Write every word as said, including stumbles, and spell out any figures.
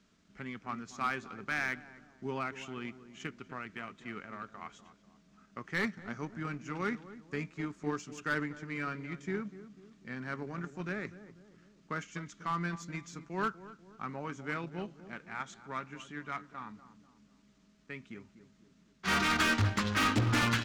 depending upon the size of the bag, we'll actually ship the product out to you at our cost. Okay, I hope you enjoyed. Thank you for subscribing to me on YouTube, and have a wonderful day. Questions, comments, need support? I'm always available at ask roger sear dot com. Thank you.